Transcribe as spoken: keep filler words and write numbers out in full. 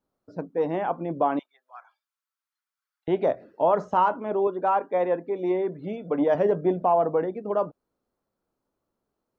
सकते हैं अपनी वाणी के द्वारा, ठीक है। और साथ में रोजगार कैरियर के लिए भी बढ़िया है, जब विल पावर बढ़ेगी थोड़ा